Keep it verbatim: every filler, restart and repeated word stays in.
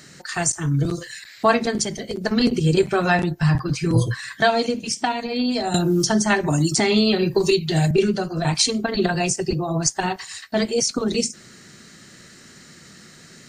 खास हाम्रो पर्यटन क्षेत्र एकदमै धेरै प्रभावित भएको थियो र अहिले बिस्तारै संसारभरि चाहिँ कोभिड विरुद्धको भ्याक्सिन पनि लगाइसकेको अवस्था र यसको रिस्क